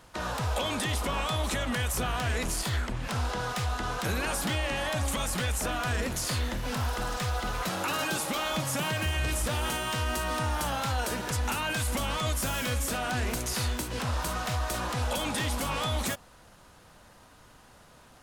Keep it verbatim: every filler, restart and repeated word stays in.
Und ich brauche mehr Zeit. Lass mir etwas mehr Zeit. Alles braucht seine Zeit. Alles braucht seine Zeit. Und ich brauche